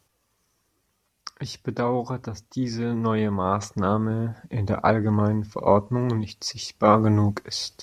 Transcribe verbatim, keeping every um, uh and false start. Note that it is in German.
Ich bedaure, dass diese neue Maßnahme in der allgemeinen Verordnung nicht sichtbar genug ist.